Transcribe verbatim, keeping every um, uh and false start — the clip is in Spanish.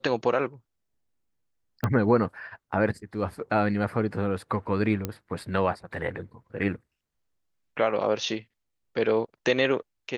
tengo por algo. Hombre, bueno, a ver, si tu af- animal favorito son los cocodrilos, pues no vas a tener un cocodrilo. Claro, a ver, sí. Pero tener, que